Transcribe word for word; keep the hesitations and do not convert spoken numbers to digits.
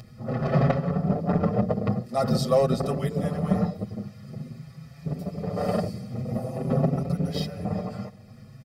Not as loud as the wind anyway.